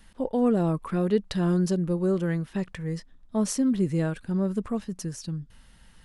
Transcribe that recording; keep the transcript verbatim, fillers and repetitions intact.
For all our crowded towns and bewildering factories are simply the outcome of the profit system.